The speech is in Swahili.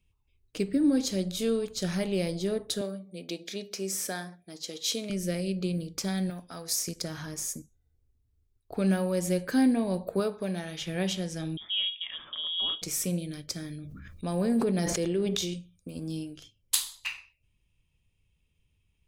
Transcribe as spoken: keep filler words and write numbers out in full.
Kipimo cha juu cha hali ya joto ni digrii tisa na cha chini zaidi ni tano au sita hasi. Kuna uwezekano wa kuwepo na rasharasha za mvua tisini na tano. Mawingu na theluji ni nyingi.